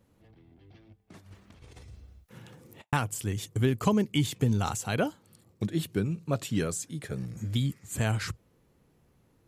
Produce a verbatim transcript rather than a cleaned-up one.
Herzlich willkommen, ich bin Lars Heider. Und ich bin Matthias Iken. Wie versprochen